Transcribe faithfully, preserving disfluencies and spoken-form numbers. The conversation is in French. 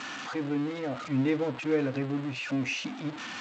prévenir une éventuelle révolution chiite